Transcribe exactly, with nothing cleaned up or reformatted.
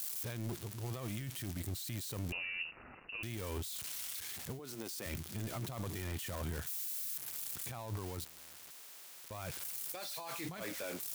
then without YouTube, you can see some videos. It wasn't the same. I'm talking about the N H L here. The caliber was, but best hockey fight then.